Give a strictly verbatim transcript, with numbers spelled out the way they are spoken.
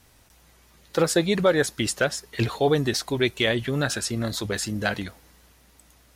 Tras seguir varias pistas, el joven descubre que hay un asesino en su vecindario.